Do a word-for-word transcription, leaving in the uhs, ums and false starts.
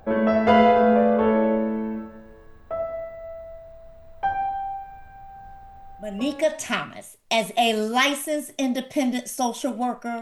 Monica Thomas, as a licensed independent social worker,